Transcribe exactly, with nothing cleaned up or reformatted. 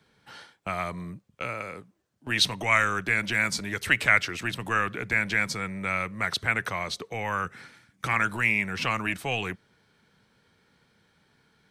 um, uh, Reese McGuire or Dan Jansen. You got three catchers, Reese McGuire, Dan Jansen, and uh, Max Pentecost, or Connor Green or Sean Reed Foley.